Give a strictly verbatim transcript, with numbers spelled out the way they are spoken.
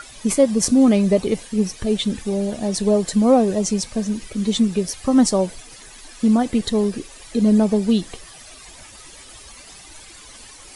He said this morning that if his patient were as well tomorrow as his present condition gives promise of, he might be told in another week.